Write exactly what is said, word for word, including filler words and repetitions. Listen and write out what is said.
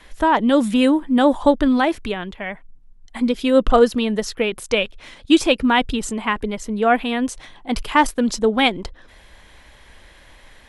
thought, no view, no hope in life beyond her. And if you oppose me in this great stake, you take my peace and happiness in your hands and cast them to the wind.